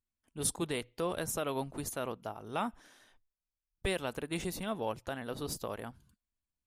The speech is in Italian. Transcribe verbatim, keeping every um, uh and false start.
Lo scudetto è stato conquistato dalla per la tredicesima volta nella sua storia.